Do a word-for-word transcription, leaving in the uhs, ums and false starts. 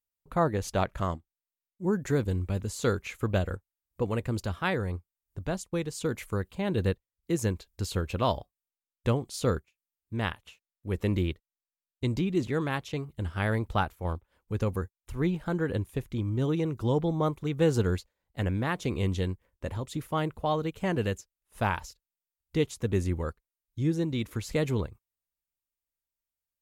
Cargus dot com. We're driven by the search for better, but when it comes to hiring, the best way to search for a candidate isn't to search at all. Don't search, match with Indeed. Indeed is your matching and hiring platform with over three hundred fifty million global monthly visitors and a matching engine that helps you find quality candidates fast. Ditch the busy work. Use Indeed for scheduling,